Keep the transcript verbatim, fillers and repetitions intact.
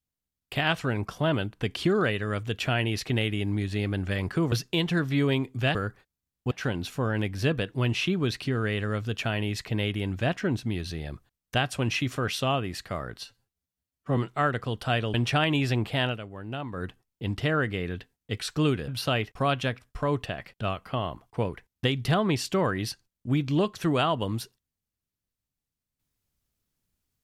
Catherine Clement, the curator of the Chinese Canadian Museum in Vancouver, was interviewing veterans for an exhibit when she was curator of the Chinese Canadian Veterans Museum. That's when she first saw these cards. From an article titled, "When Chinese in Canada Were Numbered, Interrogated, Excluded," website project protech dot com. Quote, "They'd tell me stories, we'd look through albums,